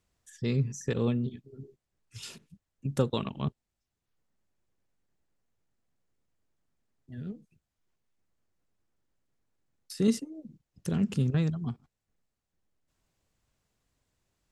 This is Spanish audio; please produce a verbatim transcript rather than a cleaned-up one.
Sí, según yo, tocó nomás. ¿Ya? Sí, sí, tranqui, no hay drama.